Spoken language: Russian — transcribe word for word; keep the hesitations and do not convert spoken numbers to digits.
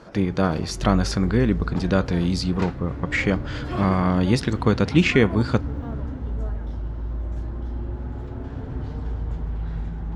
Ты, да, из стран СНГ, либо кандидаты из Европы вообще. А, есть ли какое-то отличие в их